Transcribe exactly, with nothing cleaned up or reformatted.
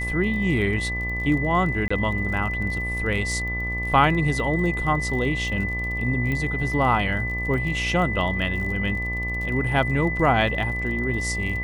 three years he wandered among the mountains of Thrace, finding his only consolation in the music of his lyre, for he shunned all men and women, and would have no bride after Eurydice.